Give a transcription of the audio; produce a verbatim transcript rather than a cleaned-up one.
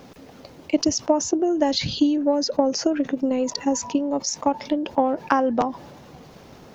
It is possible that he was also recognised as King of Scotland or Alba.